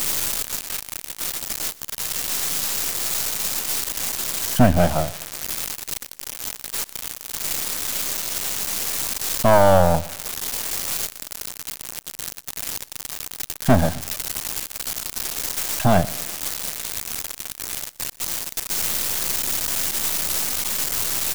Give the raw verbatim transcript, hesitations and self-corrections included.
はいはいはい。ああ。はいはいはい。はい。